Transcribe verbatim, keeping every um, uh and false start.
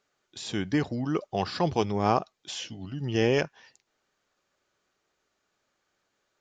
se déroule en chambre noire sous lumière